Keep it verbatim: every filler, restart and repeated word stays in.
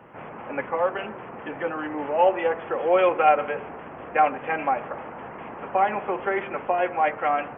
And the carbon is going to remove all the extra oils out of it down to ten microns. The final filtration of five micron